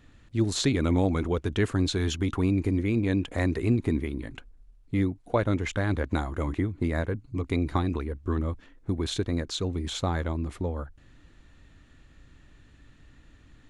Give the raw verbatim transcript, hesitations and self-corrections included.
You'll see in a moment what the difference is between convenient and inconvenient. You quite understand it now, don't you?" he added, looking kindly at Bruno, who was sitting at Sylvie's side on the floor.